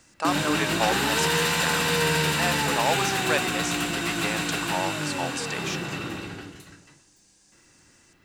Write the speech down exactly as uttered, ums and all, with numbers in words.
Tom noted all the messages down, and when all was in readiness, he began to call his home station.